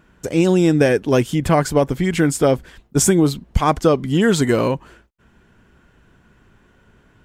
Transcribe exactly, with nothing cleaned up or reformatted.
The alien that, like, he talks about the future and stuff, this thing was popped up years ago.